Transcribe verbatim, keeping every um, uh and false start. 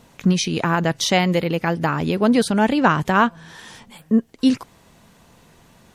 tecnici ad accendere le caldaie. Quando io sono arrivata, il